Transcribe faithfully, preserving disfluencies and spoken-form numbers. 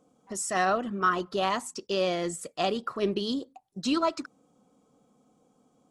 episode. My guest is Eddie Quimby. Do you like to